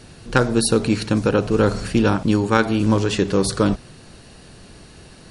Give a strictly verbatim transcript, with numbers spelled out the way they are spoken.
W tak wysokich temperaturach chwila nieuwagi i może się to skończyć.